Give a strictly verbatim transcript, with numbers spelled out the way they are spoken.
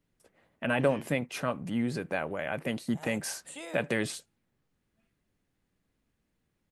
And I don't think Trump views it that way. I think he thinks that there's